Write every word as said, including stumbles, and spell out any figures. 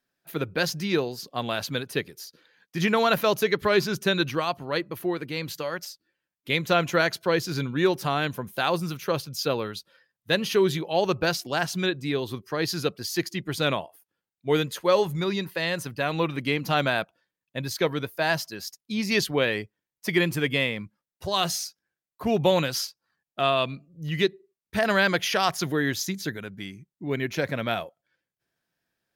for the best deals on last-minute tickets. Did you know N F L ticket prices tend to drop right before the game starts? Game Time tracks prices in real time from thousands of trusted sellers, then shows you all the best last-minute deals with prices up to sixty percent off. More than twelve million fans have downloaded the Game Time app and discover the fastest, easiest way to get into the game. Plus, cool bonus, um, you get panoramic shots of where your seats are going to be when you're checking them out.